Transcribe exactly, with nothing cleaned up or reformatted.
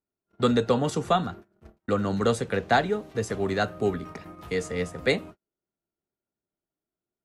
donde tomó su fama. Lo nombró secretario de Seguridad Pública, S S P,